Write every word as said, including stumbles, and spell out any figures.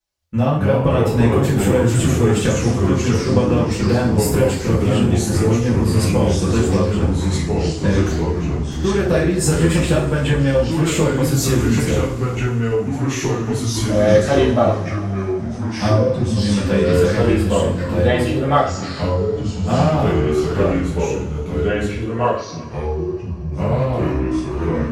Na korporacyjnej przyszłości przyszłości półkrótce przybadał demonstrację prowadzonego zespołu zespołu, to jest dobrze, który Tyrese za dziesięć lat będzie miał wyższą pozycję w lidze. Khalil Barr. A, tu mówimy Tyrese, Khalil Barr. Wydaje mi się, że Maxi. A, Wydaje mi się, że Maxi.